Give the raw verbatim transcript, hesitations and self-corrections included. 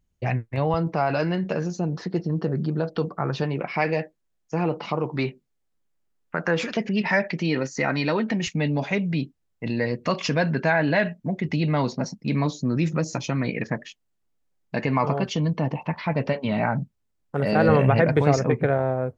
يعني هو انت لان انت اساسا فكره ان انت بتجيب لابتوب علشان يبقى حاجه سهل التحرك بيها، فانت مش محتاج تجيب حاجات كتير. بس يعني لو انت مش من محبي التاتش باد بتاع اللاب، ممكن تجيب ماوس مثلا، تجيب ماوس نظيف بس عشان ما يقرفكش. لكن ما اه، اعتقدش ان انت هتحتاج حاجه تانية يعني. انا فعلا ما آه هيبقى بحبش كويس على قوي كده. فكره